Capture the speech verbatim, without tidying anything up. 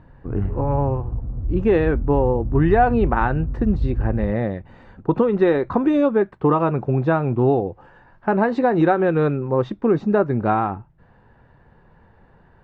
네. 어 이게 뭐 물량이 많든지 간에 보통 이제 컨베이어 벨트 돌아가는 공장도 한 한 시간 일하면은 뭐 십 분을 쉰다든가